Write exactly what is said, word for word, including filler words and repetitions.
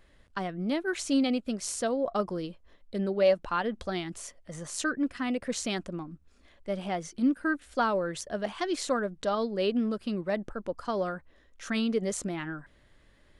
I have never seen anything so ugly in the way of potted plants as a certain kind of chrysanthemum that has incurved flowers of a heavy sort of dull, laden-looking red-purple color trained in this manner.